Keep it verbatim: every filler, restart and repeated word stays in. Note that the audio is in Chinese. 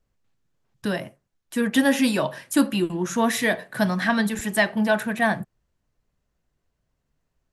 对，就是真的是有，就比如说是可能他们就是在公交车站。